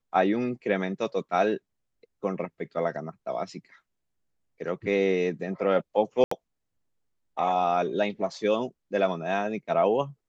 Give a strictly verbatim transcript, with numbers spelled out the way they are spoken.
hay un incremento total con respecto a la canasta básica. Creo que dentro de poco uh, la inflación de la moneda de Nicaragua